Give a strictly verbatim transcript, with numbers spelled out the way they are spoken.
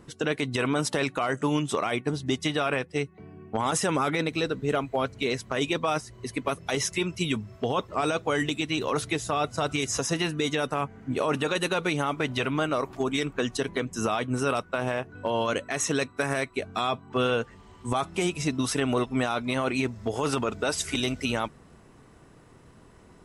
उस तरह के जर्मन स्टाइल कार्टून्स और आइटम्स बेचे जा रहे थे। वहां से हम आगे निकले तो फिर हम पहुंच गए इस भाई के पास। इसके पास आइसक्रीम थी जो बहुत आला क्वालिटी की थी और उसके साथ साथ ये ससेजेस बेच रहा था। और जगह जगह पे यहाँ पे जर्मन और कोरियन कल्चर का इम्तिजाज नजर आता है और ऐसे लगता है कि आप वाकई ही किसी दूसरे मुल्क में आ गए हैं और ये बहुत जबरदस्त फीलिंग थी यहाँ।